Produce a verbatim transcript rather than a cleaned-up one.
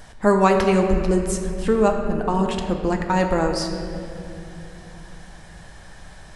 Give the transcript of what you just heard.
Her widely opened lids threw up and arched her black eyebrows.